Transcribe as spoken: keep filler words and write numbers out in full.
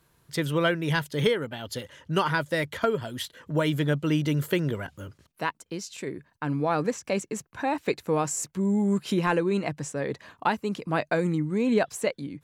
will only have to hear about it, not have their co-host waving a bleeding finger at them. That is true. And while this case is perfect for our spooky Halloween episode, I think it might only really upset you